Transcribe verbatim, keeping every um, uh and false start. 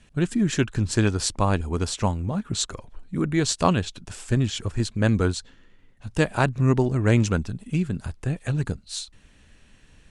But if you should consider the spider with a strong microscope, you would be astonished at the finish of his members, at their admirable arrangement, and even at their elegance.